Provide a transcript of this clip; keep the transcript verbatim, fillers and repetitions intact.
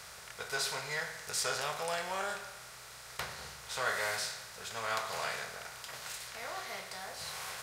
But this one here, that says alkaline water, sorry guys, there's no alkaline in that. Arrowhead does.